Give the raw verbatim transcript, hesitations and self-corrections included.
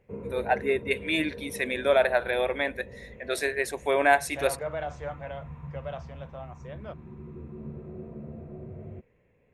diez mil, quince mil dólares alrededormente. Entonces eso fue una situación. ¿Pero qué operación, pero, ¿qué operación le estaban haciendo?